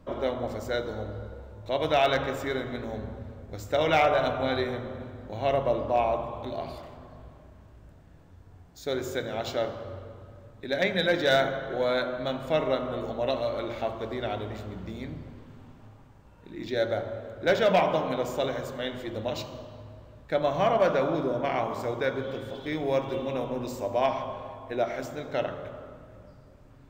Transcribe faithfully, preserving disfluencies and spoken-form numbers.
أرضهم وفسادهم، قبض على كثير منهم واستولى على أموالهم وهرب البعض الآخر. السؤال الثاني عشر: إلى أين لجأ ومن فر من الأمراء الحاقدين على نجم الدين؟ الإجابة: لجأ بعضهم إلى الصالح إسماعيل في دمشق، كما هرب داود ومعه سوداء بنت الفقيه وورد المنى ونور الصباح إلى حصن الكرك.